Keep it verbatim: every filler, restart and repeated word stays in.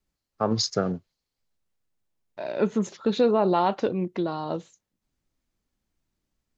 Hamstern. Äh, Es ist frische Salate im Glas.